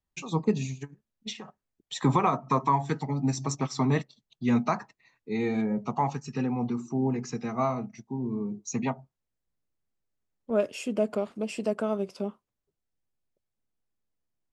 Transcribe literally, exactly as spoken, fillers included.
choses auxquelles je je vais réfléchir. Puisque voilà, tu as, en fait ton espace personnel qui, qui est intact et tu t'as pas en fait cet élément de foule, et cetera. Du coup, euh, c'est bien. Ouais, je suis d'accord. Bah, je suis d'accord avec toi.